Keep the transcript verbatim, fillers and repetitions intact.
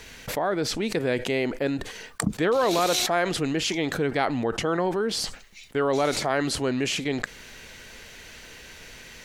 far this week of that game, and there were a lot of times when Michigan could have gotten more turnovers. There were a lot of times when Michigan